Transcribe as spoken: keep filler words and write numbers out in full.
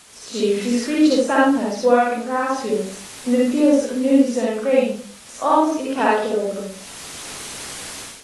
Chief, this creature sometimes work in grassfields, in the fields of newly sown grain. It's almost incalculable.